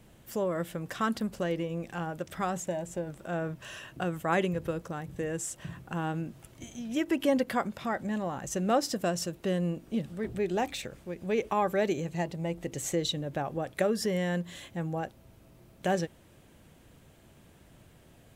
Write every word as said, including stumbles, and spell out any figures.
floor from contemplating uh, the process of, of, of writing a book like this, um, you begin to compartmentalize. And most of us have been, you know, we, we lecture. We, we already have had to make the decision about what goes in and what doesn't.